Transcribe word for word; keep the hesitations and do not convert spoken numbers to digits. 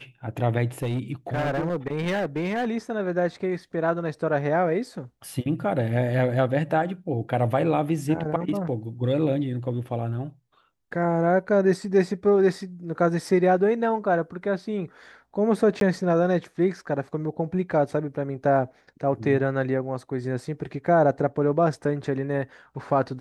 através disso aí e contam. Caramba, bem, rea- bem realista, na verdade, que é inspirado na história real, é isso? Sim, cara, é, é, é a verdade, pô. O cara vai lá, visita o país, Caramba. pô. Groenlândia, nunca ouviu falar, não? Caraca, desse, desse, pro- desse, no caso desse seriado aí não, cara, porque assim, como eu só tinha assinado a Netflix, cara, ficou meio complicado, sabe, pra mim tá, tá Uhum. alterando ali algumas coisinhas assim, porque, cara, atrapalhou bastante ali, né, o fato